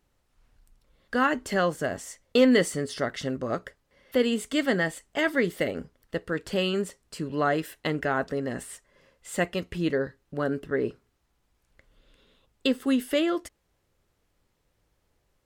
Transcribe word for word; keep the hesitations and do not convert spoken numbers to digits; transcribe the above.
God tells us in this instruction book that He's given us everything that pertains to life and godliness. Second Peter one three. If we fail to